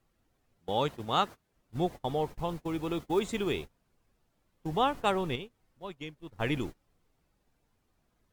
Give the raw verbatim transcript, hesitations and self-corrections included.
মই তোমাক মোক সমৰ্থন কৰিবলৈ কৈছিলোৱেই। তোমাৰ কাৰণেই মই গে'মটোত হাৰিলোঁ।